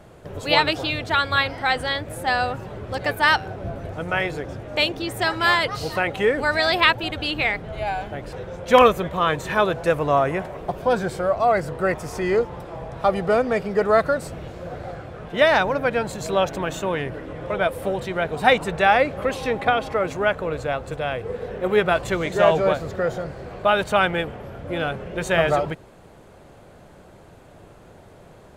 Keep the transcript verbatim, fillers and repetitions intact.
We have a huge online presence, so look us up. Amazing. Thank you so much. Well, thank you. We're really happy to be here. Yeah. Thanks. Jonathan Pines, how the devil are you? A pleasure, sir. Always great to see you. How have you been? Making good records? Yeah, what have I done since the last time I saw you? What about forty records? Hey, today, Christian Castro's record is out today. It'll be about two weeks old. Congratulations, Christian. By the time it, you know, this airs, it'll be